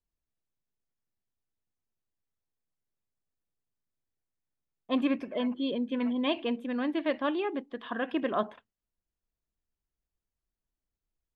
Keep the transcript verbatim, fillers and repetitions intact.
انت بت... انت انت من هناك، انت من وانت في ايطاليا بتتحركي بالقطر.